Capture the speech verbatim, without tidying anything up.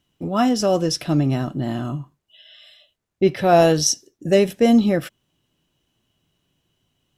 why is all this coming out now? Because they've been here